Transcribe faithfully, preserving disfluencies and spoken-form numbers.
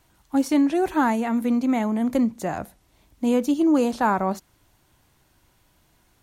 Oes unrhyw rhai am fynd i mewn yn gyntaf, neu ydy hi'n well aros?